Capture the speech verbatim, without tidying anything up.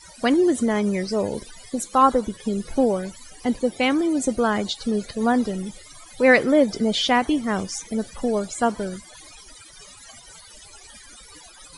When he was nine years old, his father became poor, and the family was obliged to move to London, where it lived in a shabby house in a poor suburb.